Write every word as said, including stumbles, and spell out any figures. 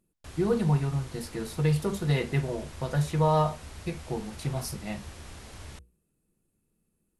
量にもよるんですけど、それ一つででも私は結構持ちますね。